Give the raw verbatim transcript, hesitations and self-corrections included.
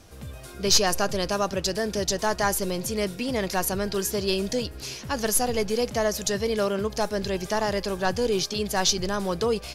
Deși a stat în etapa precedentă, Cetatea se menține bine în clasamentul seriei întâi. Adversarele directe ale sucevenilor în lupta pentru evitarea retrogradării, Știința și Dinamo doi,